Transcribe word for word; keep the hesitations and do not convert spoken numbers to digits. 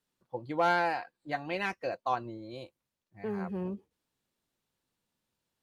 ผมคิดว่ายังไม่น่าเกิดตอนนี้นะครับ